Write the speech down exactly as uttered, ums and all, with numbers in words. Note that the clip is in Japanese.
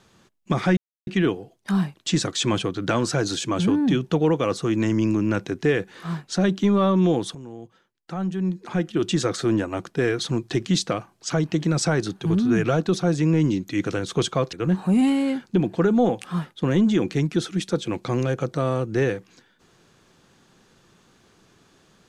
まあ、排気量を小さくしましょうって、はい、ダウンサイズしましょうっていうところからそういうネーミングになってて、うんはい、最近はもうその単純に排気量を小さくするんじゃなくて、その適した最適なサイズっていうことで、うん、ライトサイジングエンジンっていう言い方に少し変わってるけどね。でもこれも、はい、そのエンジンを研究する人たちの考え方で、